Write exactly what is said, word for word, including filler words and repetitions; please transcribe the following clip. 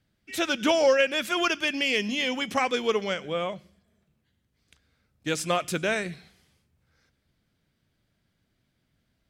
To the door, and if it would have been me and you, we probably would have went, well, guess not today.